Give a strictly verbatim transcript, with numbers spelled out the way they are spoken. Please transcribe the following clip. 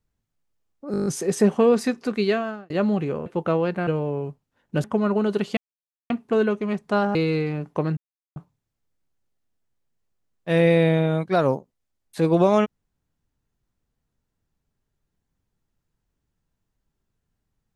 Es- Ese juego siento que ya, ya murió, época buena, pero no es como algún otro ejemplo de lo que me está eh, comentando. Eh, claro, si ocupamos,